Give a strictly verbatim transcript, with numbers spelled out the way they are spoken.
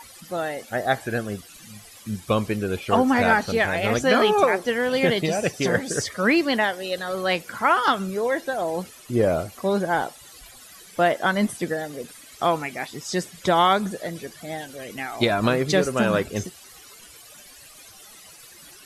but I accidentally bump into the shorts. Oh my gosh, yeah, I I'm accidentally like, no! tapped it earlier and it just started screaming at me, and I was like, calm yourself. Yeah. Close up. But on Instagram, it's, oh my gosh, it's just dogs and Japan right now. Yeah, my, if you just go to my, like, Inst-